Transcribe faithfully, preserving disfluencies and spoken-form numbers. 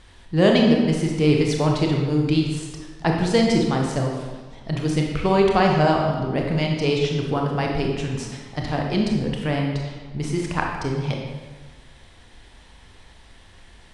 Learning that Missus Davis wanted a move east, I presented myself and was employed by her on the recommendation of one of my patrons and her intimate friend, Missus Captain Hen.